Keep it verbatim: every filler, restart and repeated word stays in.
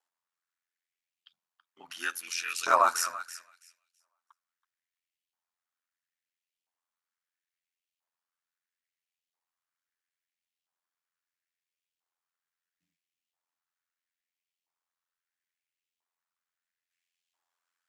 O Guia dos Mochileiros da Galáxia.